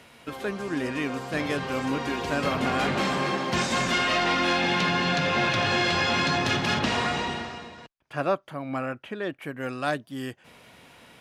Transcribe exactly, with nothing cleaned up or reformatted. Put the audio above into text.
Rustangiulleri, Rustangia drömmu, Rustangia rana. Tarat Tongmara Tile Chudra Lagi